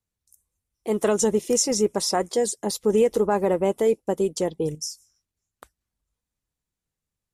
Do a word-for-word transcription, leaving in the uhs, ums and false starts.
Entre els edificis i passatges es podia trobar graveta i petits jardins.